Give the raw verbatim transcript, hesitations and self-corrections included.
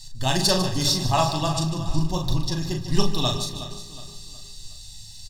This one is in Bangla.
গাড়ি চালক বেশি ভাড়া তোলার জন্য ঘুরপথ ধরতে রেখে বিরক্ত লাগছে।